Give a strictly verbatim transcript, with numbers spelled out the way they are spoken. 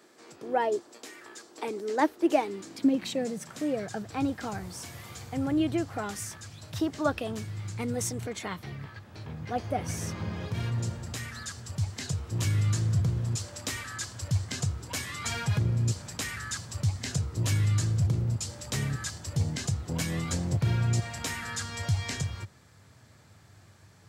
right, and left again to make sure it is clear of any cars. And when you do cross, keep looking and listen for traffic, like this.